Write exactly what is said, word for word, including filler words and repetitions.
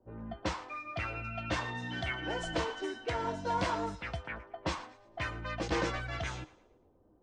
Let's go together.